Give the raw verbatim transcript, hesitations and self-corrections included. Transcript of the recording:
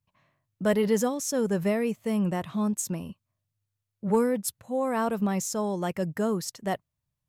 but it is also the very thing that haunts me. Words pour out of my soul like a ghost that